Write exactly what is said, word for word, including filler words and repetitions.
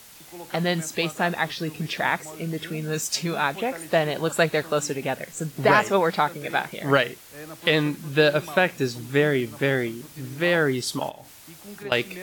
and then space-time actually contracts in between those two objects, then it looks like they're closer together. So that's right. what we're talking about here. Right. And the effect is very, very, very small. Like,